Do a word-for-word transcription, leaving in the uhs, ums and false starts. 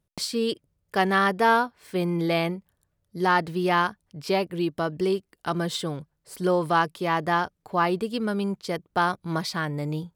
ꯃꯁꯤ ꯀꯅꯥꯗꯥ, ꯐꯤꯟꯂꯦꯟꯗ, ꯂꯥꯠꯚꯤꯌꯥ, check republic ꯑꯃꯁꯨꯡ ꯁ꯭ꯂꯣꯚꯥꯀꯤꯌꯥꯗ ꯈ꯭ꯋꯥꯏꯗꯒꯤ ꯃꯃꯤꯡ ꯆꯠꯄ ꯃꯁꯥꯟꯅꯅꯤ꯫